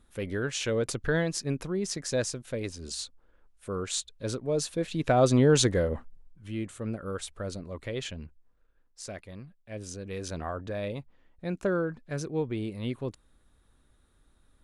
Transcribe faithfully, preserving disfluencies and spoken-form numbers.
figures show its appearance in three successive phases. First, as it was fifty thousand years ago, viewed from the Earth's present location. Second, as it is in our day. And third, as it will be in equal